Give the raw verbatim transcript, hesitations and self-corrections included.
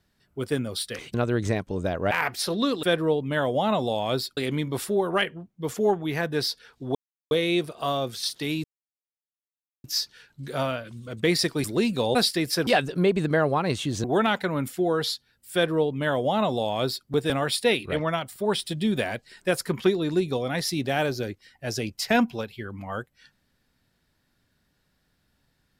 within those states. Another example of that, right? Absolutely. Federal marijuana laws. I mean, before, right before we had this wave of states uh, basically legal, the states said, yeah, maybe the marijuana issues. We're not going to enforce federal marijuana laws within our state, right. And we're not forced to do that. That's completely legal. And I see that as a, as a template here, Mark,